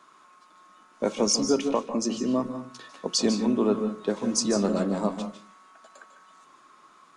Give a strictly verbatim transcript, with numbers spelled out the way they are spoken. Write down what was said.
Bei Frau Siebert fragt man sich immer, ob sie einen Hund oder der Hund sie an der Leine hat.